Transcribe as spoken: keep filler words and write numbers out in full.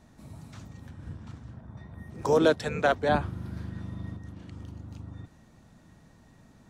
गोल थिंदा पिया।